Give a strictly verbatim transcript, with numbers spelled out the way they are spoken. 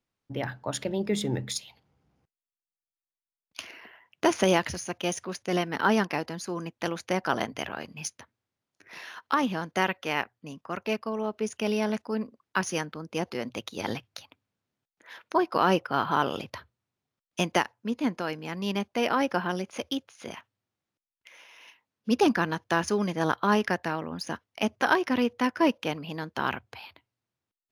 koskeviin kysymyksiin. Tässä jaksossa keskustelemme ajankäytön suunnittelusta ja kalenteroinnista. Aihe on tärkeä niin korkeakouluopiskelijalle kuin asiantuntijatyöntekijällekin. Voiko aikaa hallita? Entä miten toimia niin, ettei aika hallitse itseä? Miten kannattaa suunnitella aikataulunsa, että aika riittää kaikkeen, mihin on tarpeen?